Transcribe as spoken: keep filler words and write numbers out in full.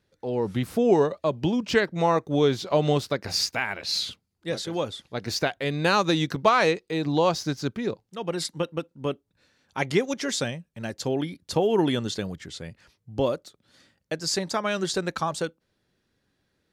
or before, a blue check mark was almost like a status. Yes, like it a, was like a stat. And now that you could buy it, it lost its appeal. No, but it's but but but I get what you're saying, and I totally totally understand what you're saying. But at the same time, I understand the concept